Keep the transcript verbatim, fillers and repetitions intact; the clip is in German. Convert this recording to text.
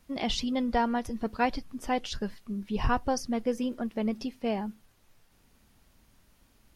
erschienen damals in verbreiteten Zeitschriften wie Harper's Magazine und Vanity Fair.